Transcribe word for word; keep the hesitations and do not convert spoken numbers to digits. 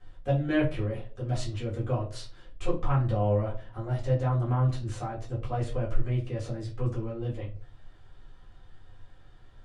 Then Mercury, the messenger of the gods, took Pandora and led her down the mountainside to the place where Prometheus and his brother were living.